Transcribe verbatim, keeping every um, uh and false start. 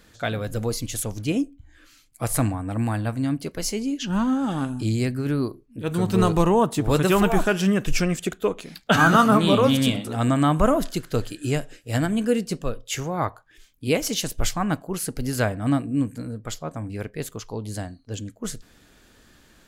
Скаливает за восемь часов в день, а сама нормально в нем типа сидишь. А-а-а. И я говорю... Я думал, бы, ты наоборот, типа, хотел напихать жене, ты что, не в ТикТоке? А она наоборот в ТикТоке? Она наоборот в ТикТоке. И она мне говорит, типа, чувак, я сейчас пошла на курсы по дизайну. Она ну, пошла там в европейскую школу дизайна, даже не курсы.